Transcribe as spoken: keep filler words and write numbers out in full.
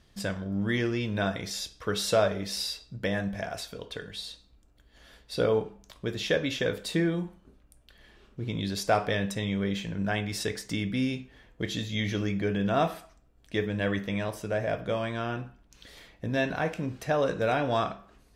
some really nice, precise bandpass filters. So with the Chevy Chev two, we can use a stop band attenuation of ninety-six D B, which is usually good enough given everything else that I have going on. And then I can tell it that I want